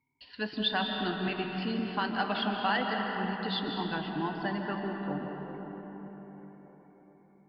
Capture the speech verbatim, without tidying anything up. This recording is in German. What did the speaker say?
Wissenschaften und Medizin fand aber schon bald im politischen Engagement seine Berufung.